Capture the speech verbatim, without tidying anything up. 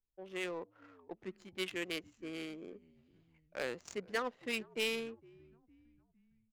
manger au au petit déjeuner. C'est, heu, c'est bien feuilleté